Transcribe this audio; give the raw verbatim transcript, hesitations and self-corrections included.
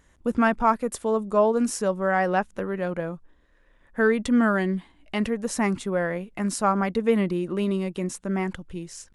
With my pockets full of gold and silver, I left the ridotto, hurried to Murin, entered the sanctuary, and saw my divinity leaning against the mantelpiece.